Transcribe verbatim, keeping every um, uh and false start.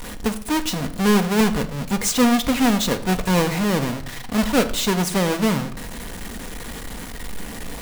The fortunate Lord Warburton exchanged a handshake with our heroine, and hoped she was very well.